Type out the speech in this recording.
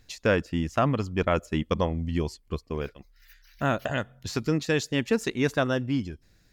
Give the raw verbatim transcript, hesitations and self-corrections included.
читать и сам разбираться, и потом убедился просто в этом. Что ты начинаешь с ней общаться, и если она видит,